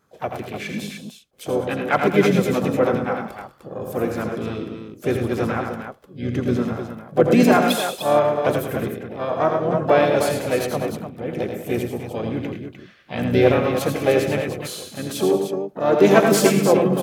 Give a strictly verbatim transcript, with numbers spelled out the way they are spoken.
applications. So an application is nothing but an app. Uh, for example, Facebook is an app, YouTube is an app. But these apps are, as of today, uh, are owned by a centralized company, right? Like Facebook or YouTube. And they are on centralized networks. And so uh, they have the same problems